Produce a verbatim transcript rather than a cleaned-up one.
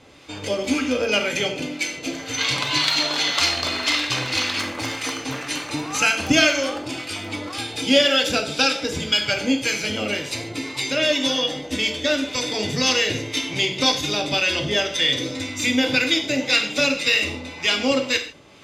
Orgullo de la región. Santiago, quiero exaltarte si me permiten, señores. Traigo mi canto con flores, mi toxla para elogiarte. Si me permiten cantarte, de amor te...